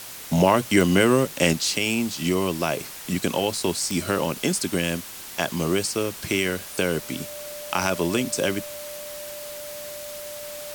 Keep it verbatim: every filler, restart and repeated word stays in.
Mark your mirror and change your life. You can also see her on Instagram at Marissa Peer Therapy. I have a link to everything.